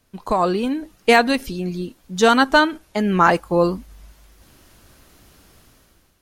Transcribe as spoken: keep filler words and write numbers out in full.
Colin e ha due figli, Jonathan e Michael.